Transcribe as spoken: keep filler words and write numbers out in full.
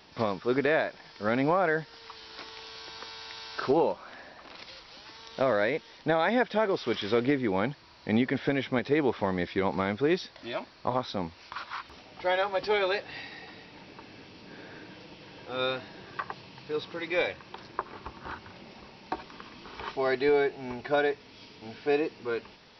pump. Look at that. Running water. Cool. Alright. Now I have toggle switches. I'll give you one. And you can finish my table for me if you don't mind, please. Yeah. Awesome. Trying out my toilet. Uh, feels pretty good. Before I do it and cut it and fit it, but